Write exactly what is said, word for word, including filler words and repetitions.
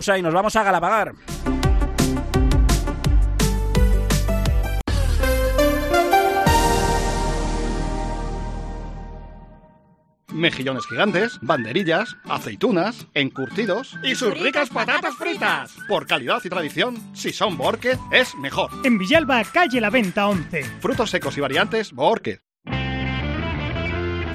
Y nos vamos a Galapagar. Mejillones gigantes, banderillas, aceitunas, encurtidos y sus ricas patatas fritas. Por calidad y tradición, Sison Bohórquez es mejor. En Villalba, calle La Venta once. Frutos secos y variantes Bohórquez.